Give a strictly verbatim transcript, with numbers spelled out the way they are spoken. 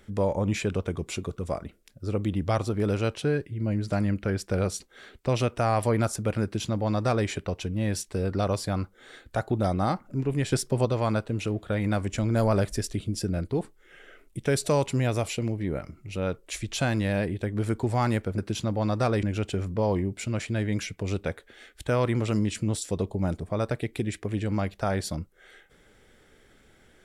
bo oni się do tego przygotowali. Zrobili bardzo wiele rzeczy i moim zdaniem to jest teraz to, że ta wojna cybernetyczna, bo ona dalej się toczy, nie jest dla Rosjan tak udana, również jest spowodowane tym, że Ukraina wyciągnęła lekcje z tych incydentów. I to jest to, o czym ja zawsze mówiłem, że ćwiczenie i tak jakby wykuwanie pewne, bo ona dalej innych rzeczy w boju przynosi największy pożytek. W teorii możemy mieć mnóstwo dokumentów, ale tak jak kiedyś powiedział Mike Tyson,